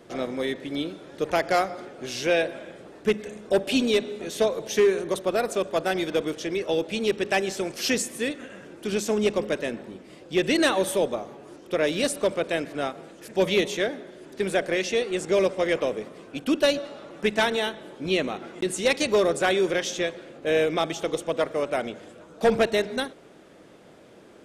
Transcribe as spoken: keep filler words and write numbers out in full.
W mojej opinii to taka, że opinie są, przy gospodarce odpadami wydobywczymi o opinię pytani są wszyscy, którzy są niekompetentni. Jedyna osoba, która jest kompetentna w powiecie w tym zakresie, jest geolog powiatowy. I tutaj pytania nie ma. Więc jakiego rodzaju wreszcie ma być to gospodarka odpadami? Kompetentna?